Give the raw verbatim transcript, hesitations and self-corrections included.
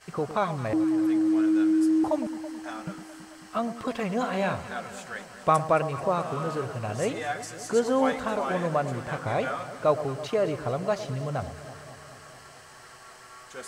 이거 파함네. आं फोथायनो हाया बाम्पारनि खहाखौ नोजोर होनानै गोजौथार अनुमाननि थाखाय गावखौ थियारि खालामगासिनोमोन आं।